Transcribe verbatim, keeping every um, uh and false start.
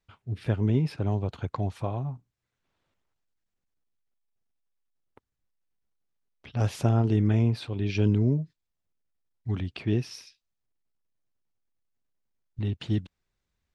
ou fermé selon votre confort, plaçant les mains sur les genoux ou les cuisses, les pieds